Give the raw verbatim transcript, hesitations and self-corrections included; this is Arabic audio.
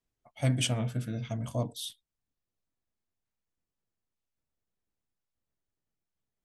ما بحبش انا الفلفل الحامي خالص.